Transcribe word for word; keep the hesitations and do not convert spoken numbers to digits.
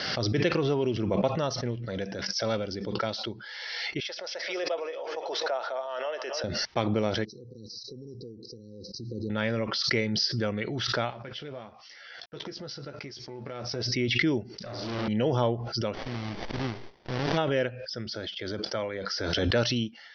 A zbytek rozhovoru zhruba patnáct minut najdete v celé verzi podcastu. Ještě jsme se chvíli bavili o fokuskách a analytice. Pak byla řeč o práci s komunitou, která je v případě Nine Rocks Games velmi úzká a pečlivá. Dotkli jsme se taky spolupráce s T H Q a know-how s dalšími. Na závěr jsem se ještě zeptal, jak se hře daří,